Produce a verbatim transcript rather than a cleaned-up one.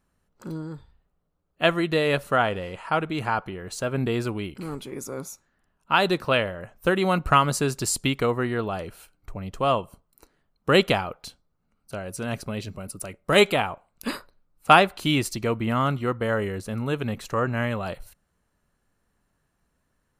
Mm. Every day a Friday. How to be happier. Seven days a week. Oh, Jesus. I Declare. thirty-one promises to speak over your life. twenty twelve. Breakout. Sorry, it's an exclamation point. So it's like, breakout. Five keys to go beyond your barriers and live an extraordinary life.